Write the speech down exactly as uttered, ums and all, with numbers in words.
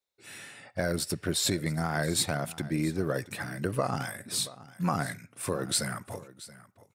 as the perceiving eyes have to be the right kind of eyes. Mine, for example.